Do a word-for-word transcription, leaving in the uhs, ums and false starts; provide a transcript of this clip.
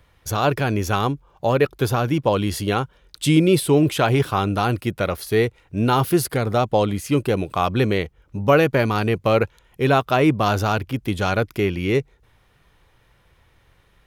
زار کا نظام اور اقتصادی پالیسیاں چینی سونگ شاہی خاندان کی طرف سے نافذ کردہ پالیسیوں کے مقابلے میں بڑے پیمانے پر علاقائی بازار کی تجارت کے لیے